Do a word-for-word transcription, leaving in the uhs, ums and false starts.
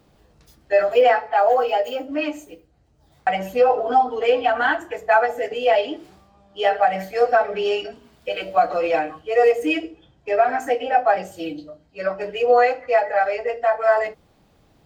Pero mire, hasta hoy, a diez meses, apareció una hondureña más que estaba ese día ahí y apareció también el ecuatoriano. Quiere decir que van a seguir apareciendo. Y el objetivo es que a través de esta rueda de